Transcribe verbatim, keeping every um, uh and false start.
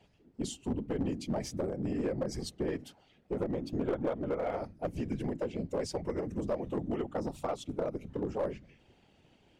Isso tudo permite mais cidadania, mais respeito e, obviamente, melhorar, melhorar a vida de muita gente. Então esse é um programa que nos dá muito orgulho, é o Casa Fácil, liderado aqui pelo Jorge.